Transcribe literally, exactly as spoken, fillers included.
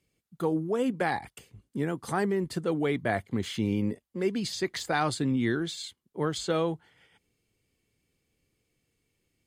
go way back, you know, climb into the Wayback Machine, maybe six thousand years or so.